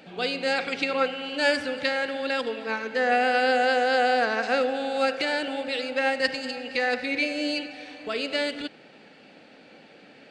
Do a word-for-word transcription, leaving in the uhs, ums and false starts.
وإذا حشر الناس كانوا لهم أعداء وكانوا بعبادتهم كافرين وإذا